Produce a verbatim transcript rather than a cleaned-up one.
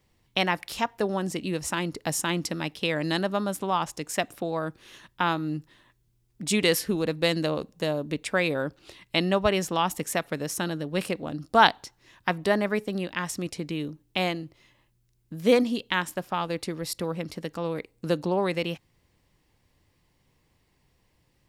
And I've kept the ones that you have assigned, assigned to my care, and none of them is lost except for um, Judas, who would have been the, the betrayer. And nobody is lost except for the son of the wicked one. But I've done everything you asked me to do. And then he asked the Father to restore him to the glory, the glory that he had.